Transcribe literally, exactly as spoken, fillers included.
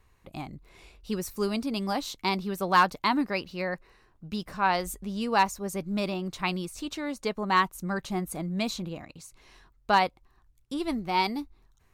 in. He was fluent in English, and he was allowed to emigrate here because the U S was admitting Chinese teachers, diplomats, merchants, and missionaries. But even then,